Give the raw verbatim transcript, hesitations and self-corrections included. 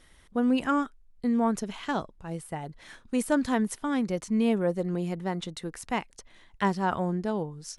When we are in want of help, I said, we sometimes find it nearer than we had ventured to expect, at our own doors.